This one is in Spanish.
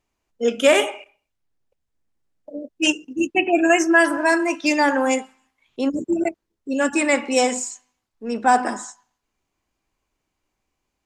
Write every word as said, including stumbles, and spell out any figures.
¿El qué? Sí, dice que no es más grande que una nuez y no tiene, y no tiene pies ni patas.